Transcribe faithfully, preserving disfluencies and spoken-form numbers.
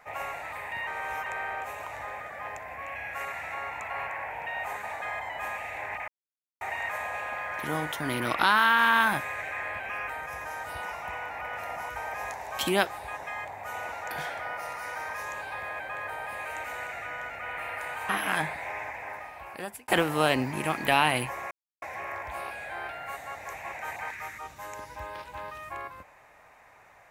Good old tornado. Ah! Keep up. Ah! That's a good one. You don't die.